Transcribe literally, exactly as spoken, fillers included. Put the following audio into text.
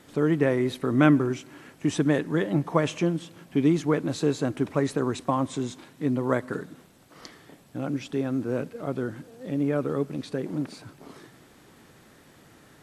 thirty days for members to submit written questions to these witnesses and to place their responses in the record. And I understand that, are there any other opening statements?